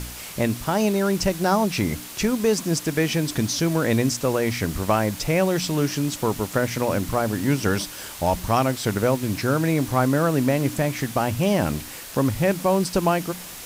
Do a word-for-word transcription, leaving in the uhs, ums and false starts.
And Pioneering Technology. Two business divisions, Consumer and Installation, provide tailored solutions for professional and private users. All products are developed in Germany and primarily manufactured by hand, from headphones to microphones.